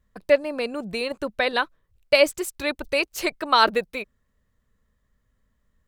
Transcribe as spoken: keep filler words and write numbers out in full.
Doctor ਨੇ ਮੈਨੂੰ ਦੇਣ ਤੋਂ ਪਹਿਲਾਂ ਟੈਸਟ ਸਟ੍ਰਿਪ 'ਤੇ ਛਿੱਕ ਮਾਰ ਦਿੱਤੀ।